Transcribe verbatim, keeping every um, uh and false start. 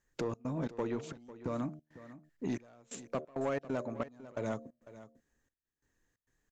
¿no? El pollo frito, ¿no? Y las papas guay la acompañan para, para